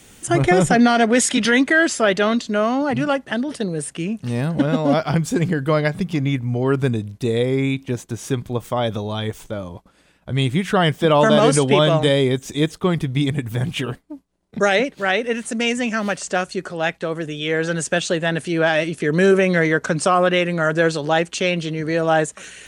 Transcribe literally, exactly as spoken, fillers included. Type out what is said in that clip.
I guess I'm not a whiskey drinker, so I don't know. I do like Pendleton whiskey. Yeah, well, I, I'm sitting here going, I think you need more than a day just to simplify the life, though. I mean, if you try and fit all For that into people. one day, it's it's going to be an adventure. Right, right. And it's amazing how much stuff you collect over the years, and especially then if you uh, if you're moving or you're consolidating or there's a life change and you realize